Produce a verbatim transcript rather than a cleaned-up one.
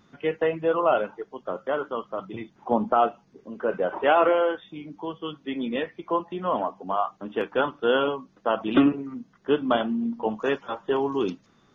Ancheta e în derulare, a început aseară, s-au stabilit contact încă de aseară și în cursul dimineții continuăm. Acum încercăm să stabilim cât mai concret traseul lui.